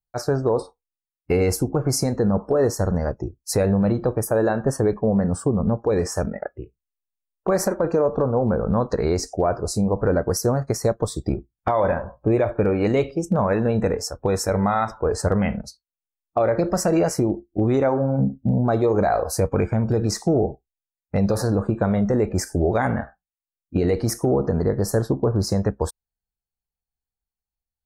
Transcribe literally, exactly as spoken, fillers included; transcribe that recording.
caso es dos, eh, su coeficiente no puede ser negativo. O sea, el numerito que está delante se ve como menos uno, no puede ser negativo. Puede ser cualquier otro número, ¿no? tres, cuatro, cinco, pero la cuestión es que sea positivo. Ahora, tú dirás, pero ¿y el X? No, él no interesa. Puede ser más, puede ser menos. Ahora, ¿qué pasaría si hubiera un, un mayor grado? O sea, por ejemplo, X cubo. Entonces, lógicamente, el X cubo gana. Y el X cubo tendría que ser su coeficiente positivo.